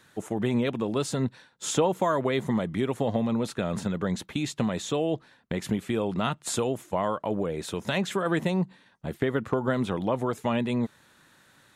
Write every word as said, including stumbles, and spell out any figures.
for being able to listen so far away from my beautiful home in Wisconsin. It brings peace to my soul, makes me feel not so far away. So thanks for everything. My favorite programs are Love Worth Finding,